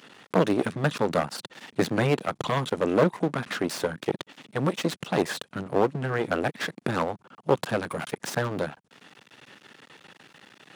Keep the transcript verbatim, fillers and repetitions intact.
body of metal dust is made a part of a local battery circuit in which is placed an ordinary electric bell or telegraphic sounder.